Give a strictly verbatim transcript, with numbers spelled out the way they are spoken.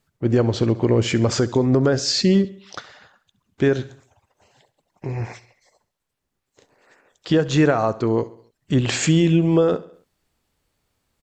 Vediamo se lo conosci, ma secondo me sì, per chi ha girato il film